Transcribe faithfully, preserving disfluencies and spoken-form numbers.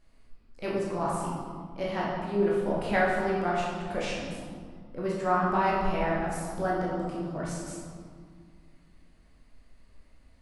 It was glossy. It had beautiful, carefully brushed cushions. It was drawn by a pair of splendid-looking horses.